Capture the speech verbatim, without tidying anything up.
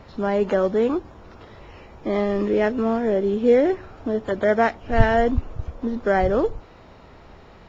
my gelding. And we have him already here with a bareback pad, his bridle.